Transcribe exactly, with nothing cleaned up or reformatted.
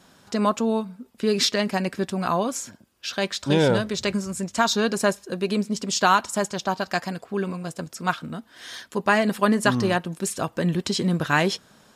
Dem Motto, wir stellen keine Quittung aus, Schrägstrich, ja, ja. Ne? Wir stecken es uns in die Tasche, das heißt, wir geben es nicht dem Staat, das heißt, der Staat hat gar keine Kohle, um irgendwas damit zu machen. Ne? Wobei eine Freundin sagte, mhm. ja, du bist auch in Lüttich in dem Bereich,